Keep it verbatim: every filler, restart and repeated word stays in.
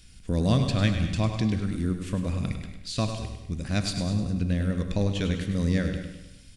For a long time he talked into her ear from behind, softly, with a half-smile and an air of apologetic familiarity.